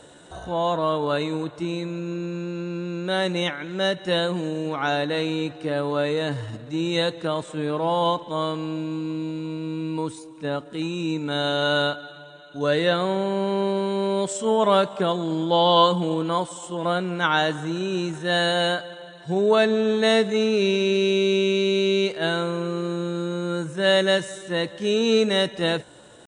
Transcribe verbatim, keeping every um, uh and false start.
ويتم نعمته عليك ويهديك صراطا مستقيما وينصرك الله نصرا عزيزا هو الذي أنزل السكينة